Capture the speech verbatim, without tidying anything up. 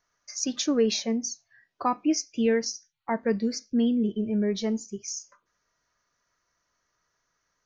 situations, copious tears are produced mainly in emergencies.